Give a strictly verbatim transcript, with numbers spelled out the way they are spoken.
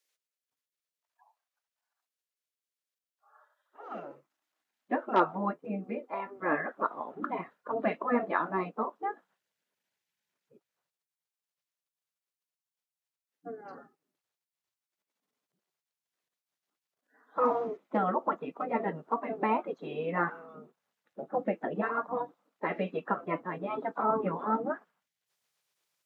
Rất là vui khi biết em là rất là ổn nè. Công việc của em dạo này tốt nhất. Ừ. Không, từ lúc mà chị có gia đình, có em bé thì chị làm công việc tự do thôi. Tại vì chị cần dành thời gian cho con nhiều hơn á.